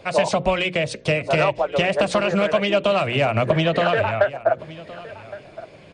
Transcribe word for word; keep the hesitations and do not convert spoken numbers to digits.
¿Qué no. eso, Poli? Que, que, que, no, que a estas horas no he comido todavía, no he comido todavía. No he comido todavía.